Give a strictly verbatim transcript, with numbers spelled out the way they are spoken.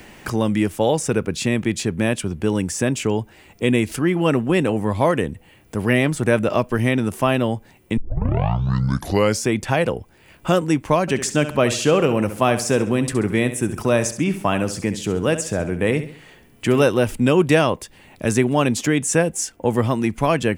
Columbia Falls set up a championship match with Billings Central in a three one win over Hardin. The Rams would have the upper hand in the final in the Class A title. Huntley Project snuck by Shoto in a five-set win to advance to the Class B finals against Joliet Saturday. Joliet left no doubt as they won in straight sets over Huntley Project.